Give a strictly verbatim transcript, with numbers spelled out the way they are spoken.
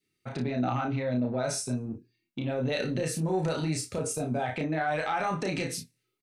to be in the hunt here in the West. And, you know, th- this move at least puts them back in there. I, I don't think it's